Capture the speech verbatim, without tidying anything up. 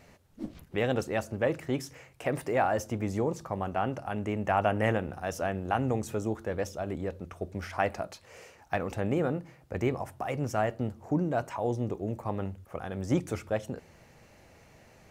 Während des Ersten Weltkriegs kämpfte er als Divisionskommandant an den Dardanellen, als ein Landungsversuch der westalliierten Truppen scheitert. Ein Unternehmen, bei dem auf beiden Seiten Hunderttausende umkommen, von einem Sieg zu sprechen,